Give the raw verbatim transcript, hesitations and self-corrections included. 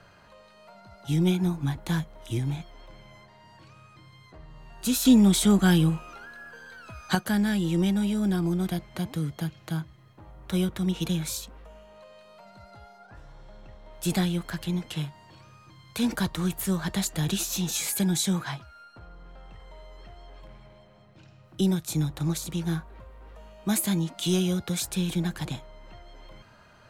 夢のまた夢。自身の生涯を儚い夢のようなものだったと歌った豊臣秀吉。時代を駆け抜け天下統一を果たした立身出世の生涯。命の灯火がまさに消えようとしている中で、